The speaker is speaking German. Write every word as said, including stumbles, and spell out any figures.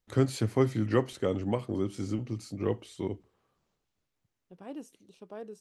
Du könntest ja voll viele Jobs gar nicht machen, selbst die simpelsten Jobs so. Ja, beides, ich glaube, beides